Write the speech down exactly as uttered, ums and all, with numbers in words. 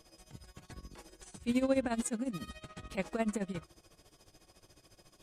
비오의 방송은 객관적인